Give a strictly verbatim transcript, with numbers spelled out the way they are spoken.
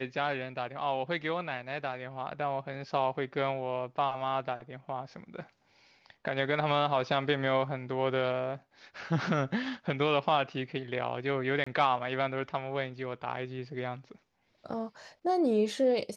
家人打电话，哦，我会给我奶奶打电话，但我很少会跟我爸妈打电话什么的，感觉跟他们好像并没有很多的很多的话题可以聊，就有点尬嘛。一般都是他们问一句，我答一句这个样子。哦，那你是